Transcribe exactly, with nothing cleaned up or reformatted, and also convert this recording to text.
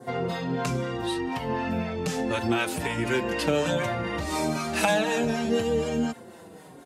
But my favorite color has